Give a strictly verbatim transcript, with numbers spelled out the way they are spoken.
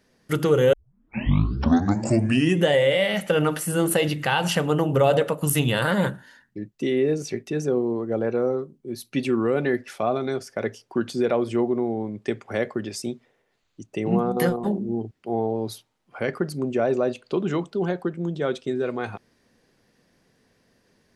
estruturando comida extra, não precisando sair de casa, chamando um brother pra cozinhar. Certeza, certeza. O, a galera, o speedrunner que fala, né? Os caras que curtem zerar os jogos no, no tempo recorde, assim. E tem uma, Então, um- uns recordes mundiais lá, de que todo jogo tem um recorde mundial de quem zera mais rápido.